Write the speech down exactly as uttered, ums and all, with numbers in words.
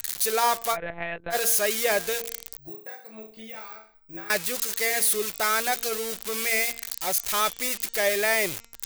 पिछला पर हैदर सैयद गुटक मुखिया नाजुक के सुल्तानक रूप में स्थापित कैलनि।